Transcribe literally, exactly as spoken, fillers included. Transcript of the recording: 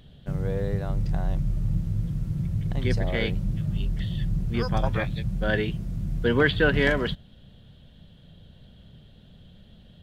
A really long time. I'm Give sorry. or take two weeks. We You're apologize, everybody. But we're still here. We're